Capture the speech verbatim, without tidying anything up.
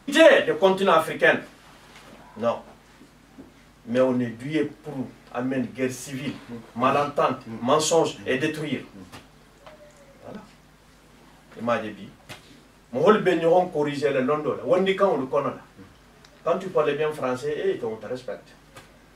du continent africain. Non. Mais on est doué pour amener guerre civile, malentente, mensonge et détruire. Voilà. Il m'a dit, mon bénéron corriger le London. Quand tu parles bien français, on te respecte.